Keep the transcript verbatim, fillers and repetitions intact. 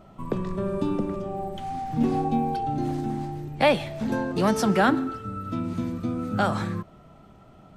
Hey, you want some gum? Oh.